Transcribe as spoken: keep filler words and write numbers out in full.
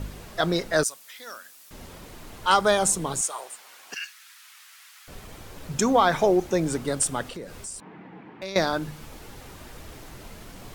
I mean, as a parent, I've asked myself, do I hold things against my kids? And